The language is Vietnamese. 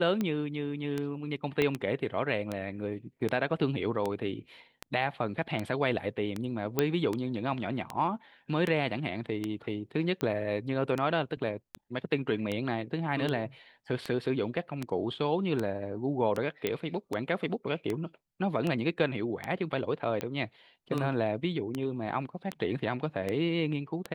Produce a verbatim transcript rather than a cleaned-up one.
lớn như như như như công ty ông kể thì rõ ràng là người người ta đã có thương hiệu rồi, thì đa phần khách hàng sẽ quay lại tìm. Nhưng mà với ví dụ như những ông nhỏ nhỏ mới ra chẳng hạn, thì thì thứ nhất là như tôi nói đó, tức là marketing truyền miệng này, thứ hai nữa là Ừ. sự sự sử dụng các công cụ số như là Google rồi các kiểu, Facebook, quảng cáo Facebook rồi các kiểu, nó nó vẫn là những cái kênh hiệu quả chứ không phải lỗi thời đâu nha. Cho Ừ. nên là ví dụ như mà ông có phát triển thì ông có thể nghiên cứu